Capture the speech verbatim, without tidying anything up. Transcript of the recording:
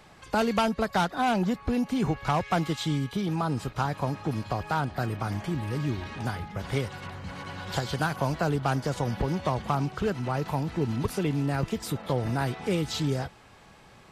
ตาลิบันประกาศอ้างยึดพื้นที่หุบเขาปัญจชีที่มั่นสุดท้ายของกลุ่มต่อต้านตาลิบันที่เหลืออยู่ในประเทศชัยชนะของตาลิบันจะส่งผลต่อความเคลื่อนไหวของกลุ่มมุสลิมแนวคิดสุดโต่งในเอเชีย